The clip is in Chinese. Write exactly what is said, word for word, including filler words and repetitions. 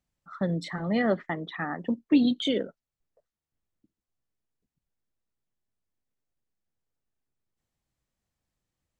很强烈的反差，就不一致了。